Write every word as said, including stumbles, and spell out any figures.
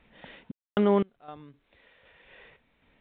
Ja, nun, ähm,